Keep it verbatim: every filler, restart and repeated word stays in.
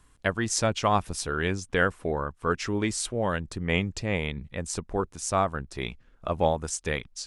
Every such officer is, therefore, virtually sworn to maintain and support the sovereignty of all the states.